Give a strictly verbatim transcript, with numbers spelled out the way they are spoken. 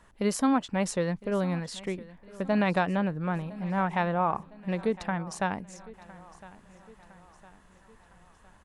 It is so much nicer than fiddling in the street, for then I got none of the money, and now I have it all, and a good time besides.